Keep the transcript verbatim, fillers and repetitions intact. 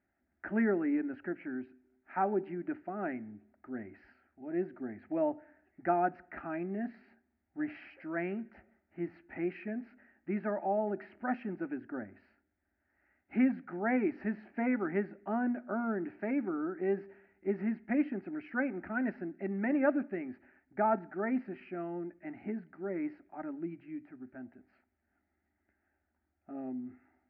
clearly in the Scriptures, how would you define grace? What is grace? Well, God's kindness, restraint, His patience, these are all expressions of His grace. His grace, His favor, His unearned favor is, is His patience and restraint and kindness and, and many other things. God's grace is shown, and His grace ought to lead you to repentance. Um,